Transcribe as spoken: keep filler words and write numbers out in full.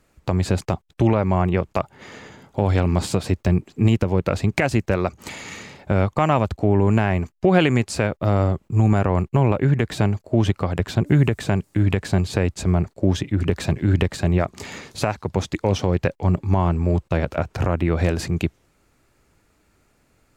toteuttamisesta tulemaan, jotta ohjelmassa sitten niitä voitaisiin käsitellä. Kanavat kuuluu näin. Puhelimitse numeroon nolla yhdeksän kuusi kahdeksan yhdeksän yhdeksän seitsemän kuusi yhdeksän yhdeksän ja sähköpostiosoite on maanmuuttajat ät radiohelsinki